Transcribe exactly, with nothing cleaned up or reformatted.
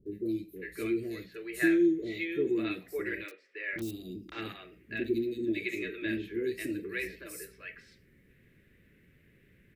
So going forward. So we have two uh, quarter notes there um, at the beginning of the measure, and the grace note is like